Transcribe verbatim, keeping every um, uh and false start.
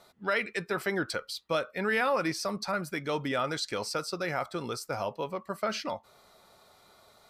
right at their fingertips. But in reality, sometimes they go beyond their skill set, so they have to enlist the help of a professional.